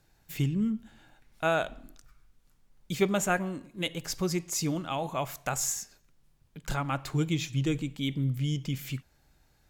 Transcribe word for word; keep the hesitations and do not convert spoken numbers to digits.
Film. Äh, ich würde mal sagen, eine Exposition auch auf das dramaturgisch wiedergegeben, wie die Figur